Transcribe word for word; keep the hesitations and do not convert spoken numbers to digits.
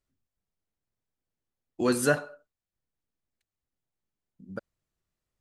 وزة.